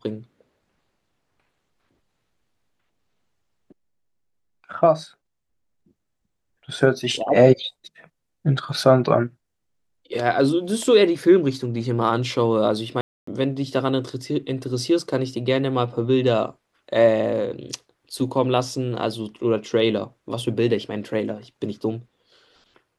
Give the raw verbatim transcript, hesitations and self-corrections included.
bringen. Krass. Das hört sich ja. echt interessant an. Ja, also das ist so eher die Filmrichtung, die ich immer anschaue. Also ich meine, wenn du dich daran interessierst, kann ich dir gerne mal ein paar Bilder äh, zukommen lassen, also oder Trailer. Was für Bilder? Ich meine Trailer, ich bin nicht dumm.